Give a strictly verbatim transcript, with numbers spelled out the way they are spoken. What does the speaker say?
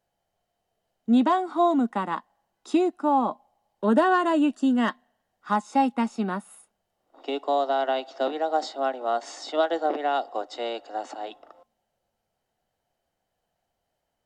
にばんホームから急行小田原行きが発車いたします。急行小田原行き扉が閉まります。閉まる扉ご注意ください。